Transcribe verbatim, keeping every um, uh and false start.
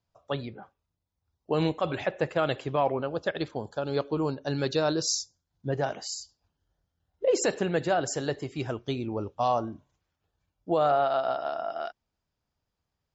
الطيبة. ومن قبل حتى كان كبارنا وتعرفون كانوا يقولون المجالس مدارس، ليست المجالس التي فيها القيل والقال و